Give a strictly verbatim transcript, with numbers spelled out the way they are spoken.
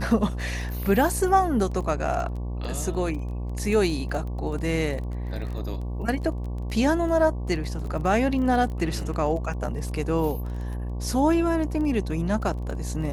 ブラスバンドとかがすごい強い学校で、なるほど。割とピアノ習ってる人とかバイオリン習ってる人とか多かったんですけど、そう言われてみるといなかったですね。